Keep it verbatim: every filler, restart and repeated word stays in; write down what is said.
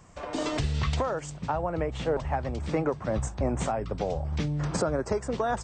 First, I want to make sure I don't have any fingerprints inside the bowl. So I'm going to take some glass